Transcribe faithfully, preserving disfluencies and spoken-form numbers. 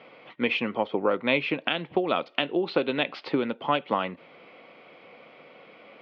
Mission Impossible Rogue Nation and Fallout, and also the next two in the pipeline.